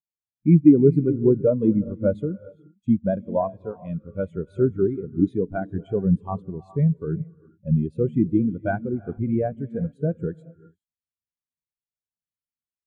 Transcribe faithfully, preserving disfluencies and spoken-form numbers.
He's the Elizabeth Wood Dunleavy Professor, Chief Medical Officer and Professor of Surgery at Lucile Packard Children's Hospital, Stanford, and the Associate Dean of the Faculty for Pediatrics and Obstetrics